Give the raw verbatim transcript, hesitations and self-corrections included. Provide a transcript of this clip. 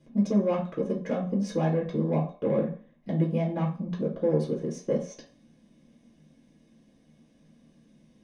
Mitya walked with a drunken swagger to the locked door and began knocking to the poles with his fist.